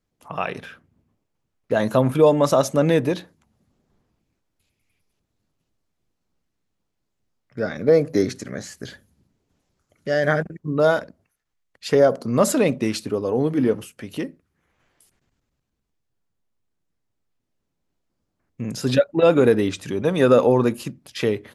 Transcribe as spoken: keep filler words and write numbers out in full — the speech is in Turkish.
Hayır. Yani kamufle olması aslında nedir? Yani renk değiştirmesidir. Yani hadi bunda şey yaptın. Nasıl renk değiştiriyorlar onu biliyor musun peki? Hı, sıcaklığa göre değiştiriyor değil mi? Ya da oradaki şey